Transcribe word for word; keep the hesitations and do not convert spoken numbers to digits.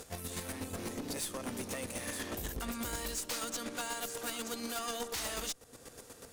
Just what I be thinking. I might as well jump out of plane with no parachute.